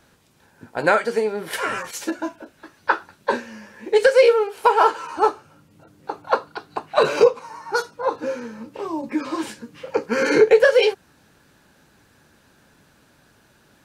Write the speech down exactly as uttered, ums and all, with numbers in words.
And now it doesn't even faster. It doesn't even fast. Oh God. It doesn't even